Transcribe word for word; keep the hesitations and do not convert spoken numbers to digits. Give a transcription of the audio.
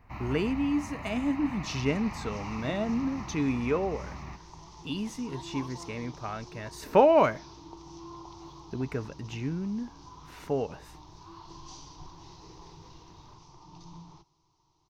Ladies and gentlemen, to your Easy Achievers Gaming Podcast for the week of June fourth.